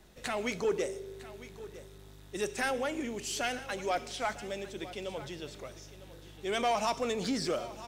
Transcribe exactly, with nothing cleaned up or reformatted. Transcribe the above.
Can we go there? Can we go there? It's a time when you shine and you attract many to the kingdom of Jesus Christ. You remember what happened in Israel?